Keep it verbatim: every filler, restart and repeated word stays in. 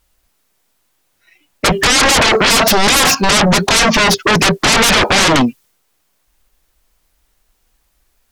A tornado watch must not be confused with a tornado warning.